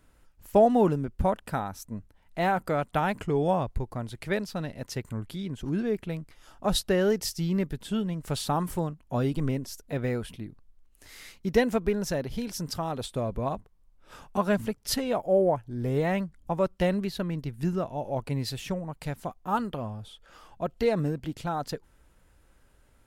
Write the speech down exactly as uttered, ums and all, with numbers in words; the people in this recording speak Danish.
Formålet med podcasten er at gøre dig klogere på konsekvenserne af teknologiens udvikling og stadigt stigende betydning for samfund og ikke mindst erhvervsliv. I den forbindelse er det helt centralt at stoppe op og reflektere over læring og hvordan vi som individer og organisationer kan forandre os og dermed blive klar til